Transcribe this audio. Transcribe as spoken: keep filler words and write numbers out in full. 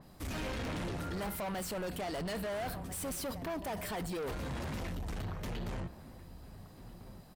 L'information locale à neuf heures, c'est sur Pontac Radio.